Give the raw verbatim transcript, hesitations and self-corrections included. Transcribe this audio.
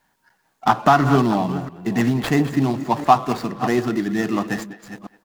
Apparve un uomo, e De Vincenzi non fu affatto sorpreso di vederlo a testa